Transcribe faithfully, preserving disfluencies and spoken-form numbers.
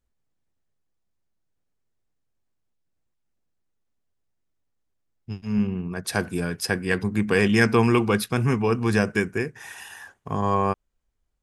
हम्म, अच्छा किया, अच्छा किया, क्योंकि पहेलियां तो हम लोग बचपन में बहुत बुझाते थे।